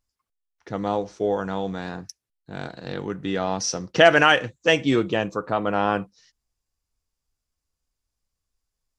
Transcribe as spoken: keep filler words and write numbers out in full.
come out four and oh, man. Uh, it would be awesome. Kevin, I thank you again for coming on.